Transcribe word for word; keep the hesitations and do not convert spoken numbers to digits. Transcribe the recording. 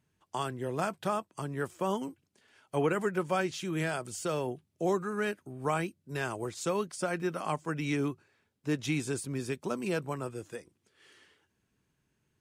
on your laptop, on your phone, or whatever device you have. So order it right now. We're so excited to offer to you the Jesus music. Let me add one other thing.